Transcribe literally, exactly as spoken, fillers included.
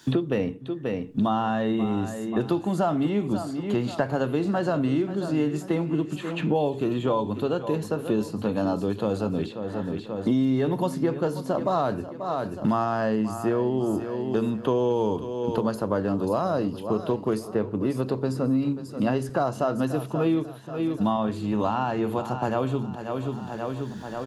Muito bem, muito bem. Mas, Mas eu tô com uns amigos, amigos que a gente tá cada vez mais amigos, mais amigos e eles têm um grupo de futebol que eles jogam toda terça-feira, se não tô enganado, oito horas da noite. E eu não conseguia por causa do trabalho. Mas eu, eu não tô, não tô mais trabalhando lá e tipo, eu tô com esse tempo livre, eu tô pensando em, em arriscar, sabe? Mas eu fico meio, meio mal de ir lá e eu vou atrapalhar o jogo, atrapalhar o jogo, atrapalhar o jogo, atrapalhar o jogo.